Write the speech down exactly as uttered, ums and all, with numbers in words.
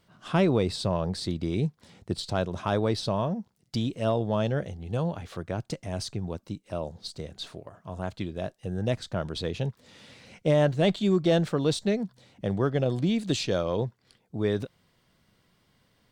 Highway Song C D that's titled Highway Song, D L Weiner. And you know, I forgot to ask him what the L stands for. I'll have to do that in the next conversation. And thank you again for listening. And we're going to leave the show with